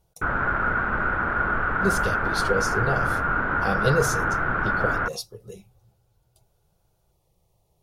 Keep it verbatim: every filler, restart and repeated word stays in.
This can't be stressed enough. I'm innocent, he cried desperately.